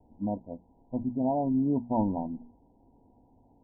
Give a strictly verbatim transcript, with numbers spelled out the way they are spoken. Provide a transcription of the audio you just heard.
Metal, posicionada en Newfoundland.